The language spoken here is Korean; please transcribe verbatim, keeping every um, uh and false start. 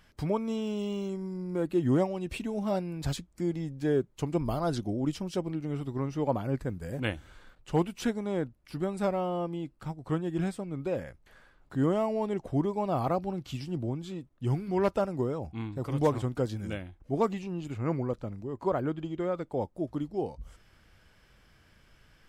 부모님에게 요양원이 필요한 자식들이 이제 점점 많아지고 우리 청취자분들 중에서도 그런 수요가 많을 텐데 네. 저도 최근에 주변 사람이 하고 그런 얘기를 했었는데 그 요양원을 고르거나 알아보는 기준이 뭔지 영 몰랐다는 거예요. 음, 그렇죠. 공부하기 전까지는. 네. 뭐가 기준인지도 전혀 몰랐다는 거예요. 그걸 알려드리기도 해야 될 것 같고 그리고